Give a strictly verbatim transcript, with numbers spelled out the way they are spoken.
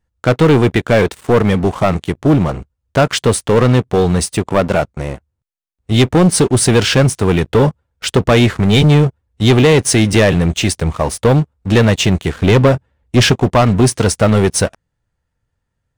который выпекают в форме буханки пульман, так что стороны полностью квадратные. Японцы усовершенствовали то, что, по их мнению, является идеальным чистым холстом для начинки хлеба, и шокупан быстро становится